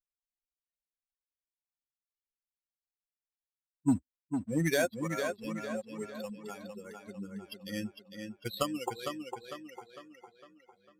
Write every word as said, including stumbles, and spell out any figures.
Hmm. Maybe that's maybe that's what I was sometimes that I couldn't understand. Because some of the some of the some of the some of the some of the